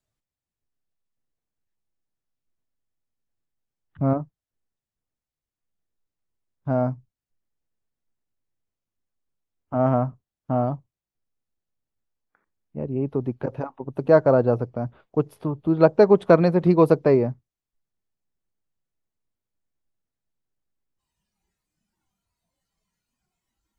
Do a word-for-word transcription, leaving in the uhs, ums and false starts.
हाँ। हाँ। हाँ। हाँ। हाँ। यार यही तो दिक्कत है, अब तो क्या करा जा सकता है? कुछ तु, तुझे लगता है कुछ करने से ठीक हो सकता ही है?